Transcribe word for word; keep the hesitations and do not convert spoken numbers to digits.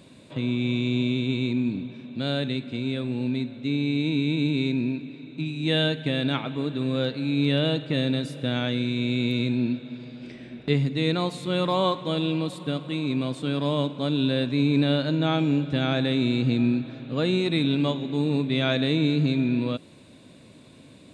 مالك يوم الدين إياك نعبد وإياك نستعين اهدنا الصراط المستقيم صراط الذين أنعمت عليهم غير المغضوب عليهم